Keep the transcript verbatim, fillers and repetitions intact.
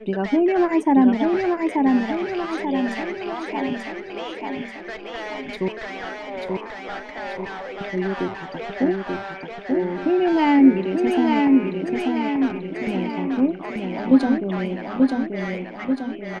우리가 훌륭한 사람을 훌륭한 사람을 훌륭한 사람을 사람을 사람을 교육을 받았고 훌륭한 일을 세상에 일을 세상에 일을 세상에 하고 어느 정도는 어느 정도는 어느 정도는